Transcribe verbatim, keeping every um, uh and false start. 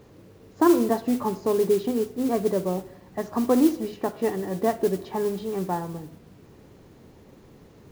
Some industry consolidation is inevitable as companies restructure and adapt to the challenging environment